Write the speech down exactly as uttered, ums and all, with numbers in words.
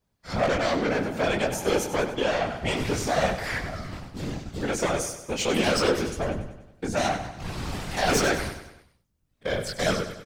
I don't know, I'm gonna defend against this, but yeah, I mean, Kazak. We're gonna send a special Yazak this time. Kazak. Kazak. Yeah, it's Kazak.